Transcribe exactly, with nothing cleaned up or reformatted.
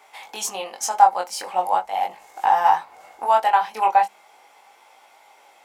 Disneyn satavuotisjuhlavuoteen ää, vuotena julkaistiin